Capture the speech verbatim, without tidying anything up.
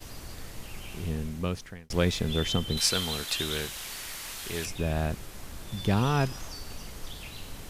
in most translations, or something similar to it, is that God